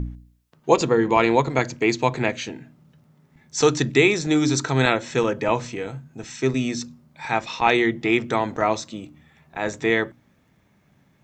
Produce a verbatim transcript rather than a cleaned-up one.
What's up, everybody, and welcome back to Baseball Connection. So today's news is coming out of Philadelphia. The Phillies have hired Dave Dombrowski as their